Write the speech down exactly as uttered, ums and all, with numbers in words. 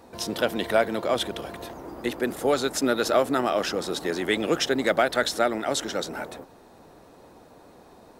Letzten Treffen nicht klar genug ausgedrückt. Ich bin Vorsitzender des Aufnahmeausschusses, der Sie wegen rückständiger Beitragszahlungen ausgeschlossen hat.